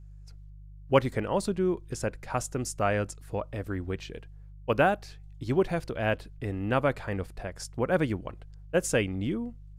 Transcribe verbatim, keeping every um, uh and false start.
What you can also do is set custom styles for every widget. For that, you would have to add another kind of text, whatever you want. Let's say new,